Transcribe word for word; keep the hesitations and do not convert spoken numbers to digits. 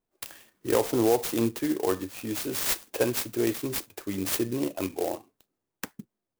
He often walks into or diffuses tense situations between Sidney and Vaughn.